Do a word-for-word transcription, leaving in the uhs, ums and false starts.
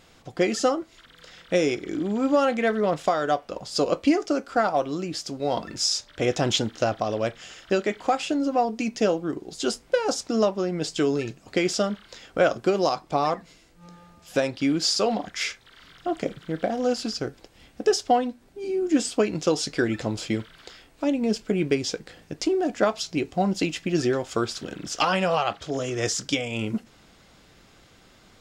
Okay, son? Hey, we want to get everyone fired up though, so appeal to the crowd at least once. Pay attention to that, by the way. They'll get questions about detailed rules. Just ask lovely Miss Jolene, okay, son? Well, good luck, Pod. Thank you so much. Okay, your battle is reserved. At this point, you just wait until security comes for you. Fighting is pretty basic. The team that drops the opponent's H P to zero first wins. I know how to play this game.